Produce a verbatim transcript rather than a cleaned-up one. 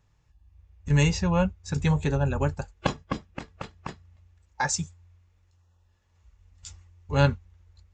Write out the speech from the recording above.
Y me dice, weón, sentimos que tocan la puerta. Así. Weón,